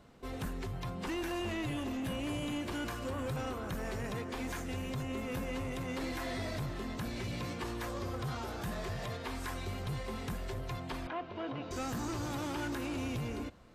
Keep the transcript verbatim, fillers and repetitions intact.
अपनी कहानी